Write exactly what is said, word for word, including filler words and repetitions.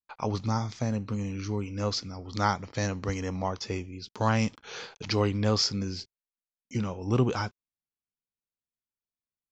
I was not a fan of bringing in Jordy Nelson. I was not a fan of bringing in Martavis Bryant. Jordy Nelson is, you know, a little bit. I,